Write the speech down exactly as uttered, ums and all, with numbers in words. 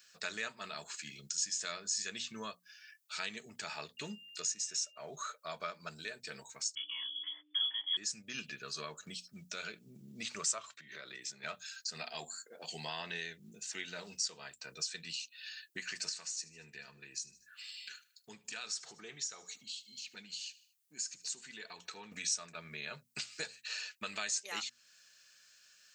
Da lernt man auch viel. Und das ist ja, es ist ja nicht nur reine Unterhaltung, das ist es auch, aber man lernt ja noch was. Lesen bildet, also auch nicht, nicht nur Sachbücher lesen, ja, sondern auch Romane, Thriller und so weiter. Das finde ich wirklich das Faszinierende am Lesen. Und ja, das Problem ist auch, ich, ich meine, ich, es gibt so viele Autoren wie Sand am Meer. Man weiß ja. echt